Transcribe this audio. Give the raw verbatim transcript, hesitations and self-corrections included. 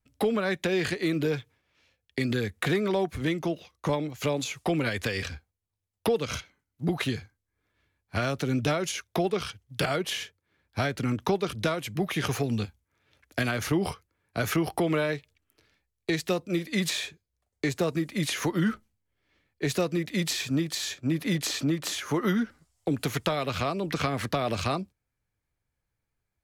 Komrij tegen in de, in de kringloopwinkel kwam Frans Komrij tegen. Koddig, boekje. Hij had er een Duits, koddig, Duits. Hij had er een koddig Duits boekje gevonden. En hij vroeg, hij vroeg Komrij, is dat niet iets, is dat niet iets voor u? Is dat niet iets, niets, niet iets, niets voor u? Om te vertalen gaan, om te gaan vertalen gaan?